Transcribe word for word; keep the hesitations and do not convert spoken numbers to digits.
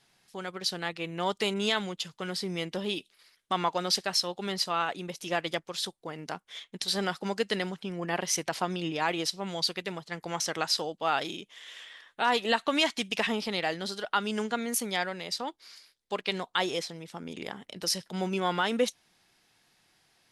Fue una persona que no tenía muchos conocimientos y mamá cuando se casó comenzó a investigar ella por su cuenta. Entonces no es como que tenemos ninguna receta familiar y eso famoso que te muestran cómo hacer la sopa y ay, las comidas típicas en general. Nosotros, a mí nunca me enseñaron eso porque no hay eso en mi familia. Entonces, como mi mamá